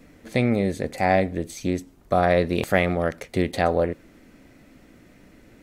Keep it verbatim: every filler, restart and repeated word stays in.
Thing is a tag that's used by the framework to tell what